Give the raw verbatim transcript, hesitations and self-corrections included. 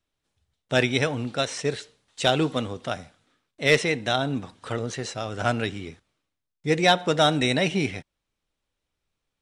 पर यह उनका सिर्फ चालूपन होता है। ऐसे दान भुक्खड़ों से सावधान रहिए। यदि आपको दान देना ही है